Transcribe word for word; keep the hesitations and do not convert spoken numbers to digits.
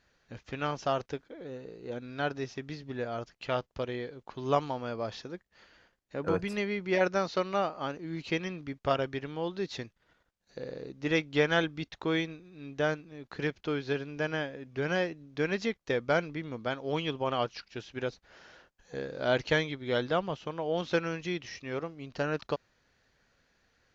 E, finans artık e, yani neredeyse biz bile artık kağıt parayı kullanmamaya başladık. E, bu bir Evet. nevi bir yerden sonra hani ülkenin bir para birimi olduğu için e, direkt genel Bitcoin'den e, kripto üzerinden döne dönecek de ben bilmiyorum. Ben on yıl bana açıkçası biraz e, erken gibi geldi ama sonra on sene önceyi düşünüyorum. İnternet